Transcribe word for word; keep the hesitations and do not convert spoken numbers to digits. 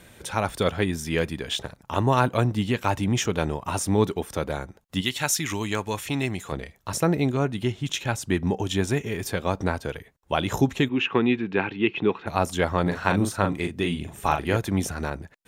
طرفدارهای زیادی داشتن، اما الان دیگه قدیمی شدن و از مد افتادن. دیگه کسی رویا بافی نمیکنه. اصلا انگار دیگه هیچ کس به معجزه اعتقاد نداره. ولی خوب که گوش کنید، در یک نقطه از جهان هنوز هم عده‌ای فریاد میزنن